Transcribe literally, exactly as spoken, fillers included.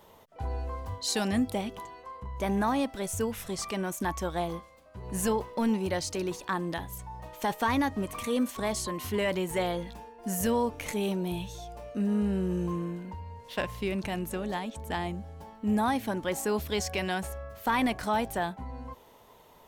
Schon entdeckt? Der neue Bressot Frischgenuss Naturell. So unwiderstehlich anders. Verfeinert mit Creme Fraiche und Fleur de Sel. So cremig. Mmh. Verführen kann so leicht sein. Neu von Bressot Frischgenuss. Feine Kräuter.